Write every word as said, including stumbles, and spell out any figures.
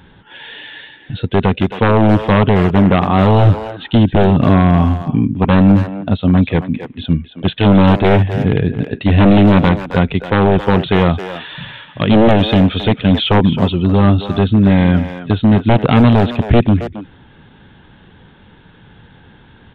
Altså det, der gik forud for det, hvem der ejede skibet, og hvordan altså man kan ligesom beskrive noget af det, øh, de handlinger, der, der gik forud i forhold til at, at indløse en forsikringssum og så videre. Så det er sådan, øh, det er sådan et lidt anderledes kapitel.